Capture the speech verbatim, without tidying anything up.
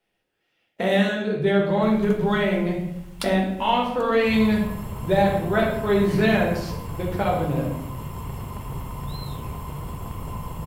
And they're going to bring an offering that represents the covenant.